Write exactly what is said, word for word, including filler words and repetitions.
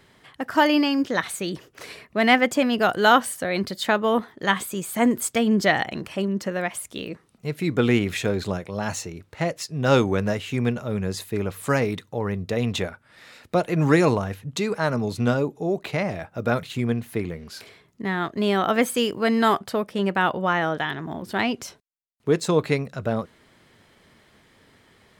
A collie named Lassie. Whenever Timmy got lost or into trouble, Lassie sensed danger and came to the rescue. If you believe shows like Lassie, pets know when their human owners feel afraid or in danger. But in real life, do animals know or care about human feelings? Now, Neil, obviously we're not talking about wild animals, right? We're talking about